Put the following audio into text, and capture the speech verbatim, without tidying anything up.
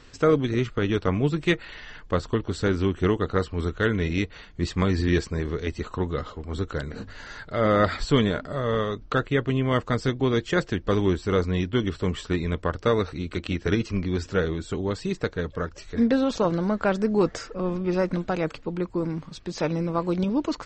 Стало быть, речь пойдет о музыке, поскольку сайт «Звуки.ру» как раз музыкальный и весьма известный в этих кругах, в музыкальных. А, Соня, а, как я понимаю, в конце года часто ведь подводятся разные итоги, в том числе и на порталах, и какие-то рейтинги выстраиваются. У вас есть такая практика? Безусловно. Мы каждый год в обязательном порядке публикуем специальный новогодний выпуск,